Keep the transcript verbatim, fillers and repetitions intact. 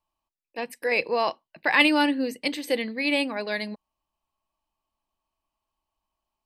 That's great. Well, for anyone who's interested in reading or learning